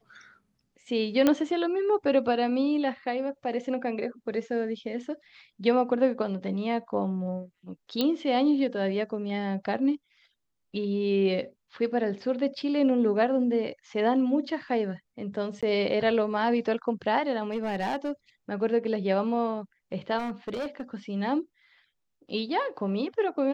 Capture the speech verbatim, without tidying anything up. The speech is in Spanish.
Sí, yo no sé si es lo mismo, pero para mí las jaivas parecen un cangrejo, por eso dije eso. Yo me acuerdo que cuando tenía como quince años yo todavía comía carne y fui para el sur de Chile en un lugar donde se dan muchas jaivas. Entonces era lo más habitual comprar, era muy barato. Me acuerdo que las llevamos, estaban frescas, cocinamos y ya comí, pero comí